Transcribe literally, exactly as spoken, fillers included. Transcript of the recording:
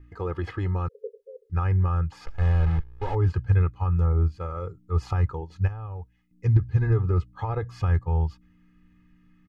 every three months, nine months, and we're always dependent upon those uh, those cycles. Now, independent of those product cycles,